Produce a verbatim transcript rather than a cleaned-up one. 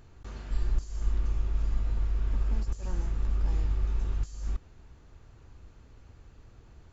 Какая сторона такая?